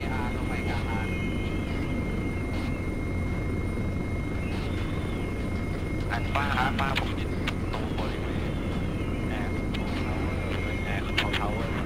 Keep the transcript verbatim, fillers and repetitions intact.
ต้องไปกลางลานอันป้าครับป้าผมอยู่ตรงบริเวณแอร์ของเขาแอร์ของเขา